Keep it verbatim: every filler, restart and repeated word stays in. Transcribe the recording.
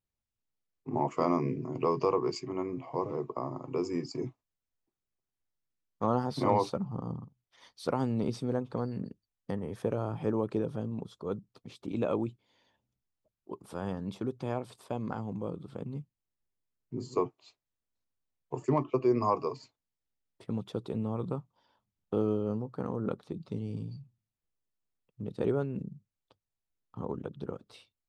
ما هو فعلا لو ضرب اي سي ميلان الحوار هيبقى لذيذ يعني. هو انا حاسس ان هو الصراحه الصراحه ان اي سي ميلان كمان يعني فرقه حلوه كده فاهم، وسكواد مش تقيله قوي، فيعني انشيلوتي هيعرف يتفاهم معاهم برضه فاهمني. بالظبط. هو في ماتشات ايه النهارده اصلا؟ في ماتشات إيه النهارده؟ أه ممكن اقول لك تديني ان تقريبا، هقول لك دلوقتي.